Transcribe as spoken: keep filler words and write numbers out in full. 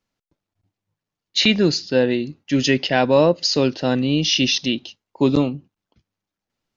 چی دوست داری؟ جوجه کباب، سلطانی، شیشلیک. کدوم؟